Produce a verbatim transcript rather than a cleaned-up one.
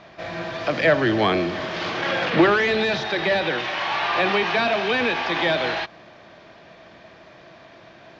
of everyone. We're in this together, and we've got to win it together.